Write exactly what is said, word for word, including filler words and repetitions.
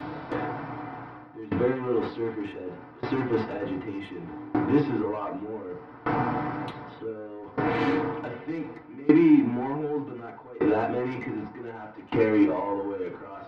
There's very little surface, ag surface agitation. This is a lot more. So I think maybe more holes, but not quite that many, because it's going to have to carry all the way across.